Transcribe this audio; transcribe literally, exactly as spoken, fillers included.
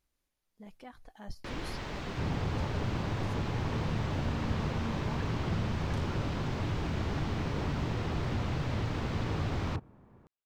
La carte Astuce a des